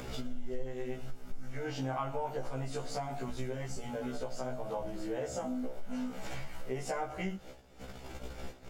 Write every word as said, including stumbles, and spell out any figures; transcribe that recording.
qui est lieu généralement quatre années sur cinq aux U S et une année sur cinq en dehors des U S. Et c'est un prix